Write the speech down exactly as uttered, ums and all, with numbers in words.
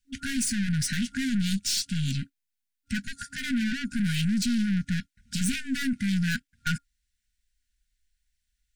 階層の最高に一致している。他国からの多くの エヌジーオー と慈善団体が